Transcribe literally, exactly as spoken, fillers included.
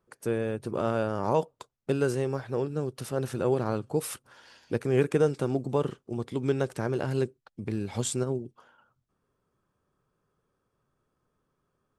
ت- تبقى عاق الا زي ما احنا قلنا واتفقنا في الاول على الكفر. لكن غير كده انت مجبر ومطلوب منك تعامل اهلك بالحسنى و...